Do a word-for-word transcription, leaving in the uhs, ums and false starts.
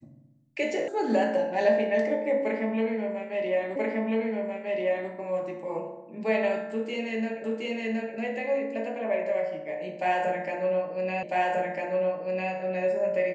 Que echamos lata, ¿no? A la final creo que, por ejemplo, mi mamá me haría algo, por ejemplo, mi mamá me haría algo como tipo, bueno, tú tienes, no, tú tienes, no, no tengo plata para la varita mágica, y pa, arrancando uno, una, y pa, arrancando uno, una, una de esas antenitas